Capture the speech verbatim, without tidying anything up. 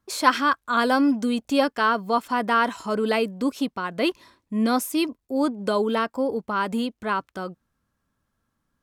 शाह आलम द्वितीयका वफादारहरूलाई दुखी पार्दै नसिब उद दौलाको उपाधि प्राप्त